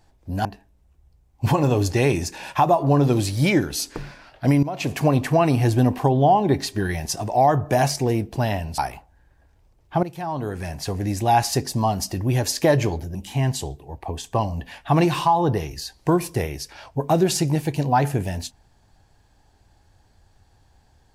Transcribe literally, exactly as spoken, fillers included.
Not one of those days. How about one of those years? I mean, much of twenty twenty has been a prolonged experience of our best laid plans. How many calendar events over these last six months did we have scheduled and then canceled or postponed? How many holidays, birthdays, or other significant life events